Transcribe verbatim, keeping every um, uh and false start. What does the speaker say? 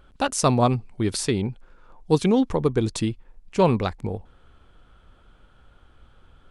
That someone, we have seen, was in all probability John Blackmore.